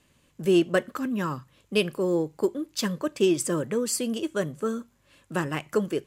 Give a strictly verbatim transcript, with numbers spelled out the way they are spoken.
Vì bận con nhỏ nên cô cũng chẳng có thì giờ đâu suy nghĩ vẩn vơ, và lại công việc